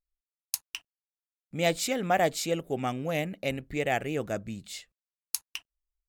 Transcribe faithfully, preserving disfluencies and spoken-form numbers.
Mia achiel mar achiel kuom ang'wen en piero ariyo gabich.